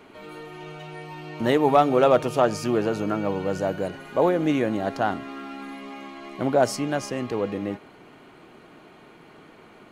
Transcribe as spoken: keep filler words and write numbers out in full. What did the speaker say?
naye bwobanga olaba toswaziziweza zonna nga bwe bazaagala baweeyo miliyoni ataano namugaa siina ssente wadde ne